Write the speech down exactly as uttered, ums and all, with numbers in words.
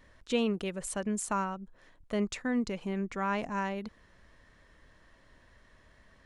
Jane gave a sudden sob, then turned to him dry-eyed.